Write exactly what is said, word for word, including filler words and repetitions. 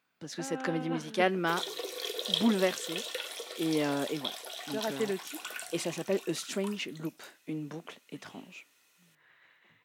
Parce que cette comédie Ah! musicale m'a bouleversée et heu et voilà, J'ai donc heu raté le titre. et ça s'appelle A Strange Loop, une boucle étrange.